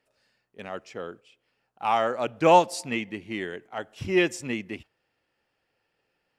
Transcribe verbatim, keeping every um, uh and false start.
in our church. Our adults need to hear it. Our kids need to hear it.